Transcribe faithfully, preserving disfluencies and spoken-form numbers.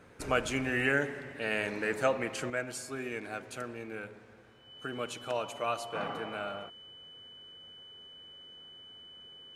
It's my junior year, and they've helped me tremendously and have turned me into pretty much a college prospect. And uh,